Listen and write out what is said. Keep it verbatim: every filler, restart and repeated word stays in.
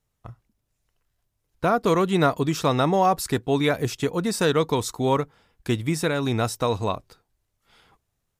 Táto rodina odišla na Moábske polia ešte o desať rokov skôr, keď v Izraeli nastal hlad.